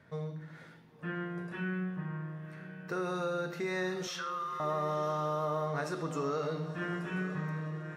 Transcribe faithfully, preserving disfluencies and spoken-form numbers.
的天上还是不准。